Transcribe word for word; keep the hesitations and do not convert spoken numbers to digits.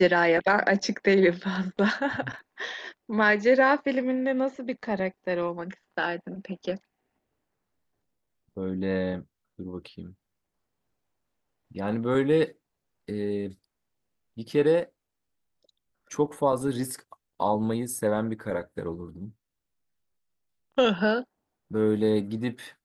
Maceraya ben açık değilim fazla. Macera filminde nasıl bir karakter olmak isterdin peki? Böyle dur bakayım. Yani böyle e, bir kere çok fazla risk almayı seven bir karakter olurdum. Hı hı. Böyle gidip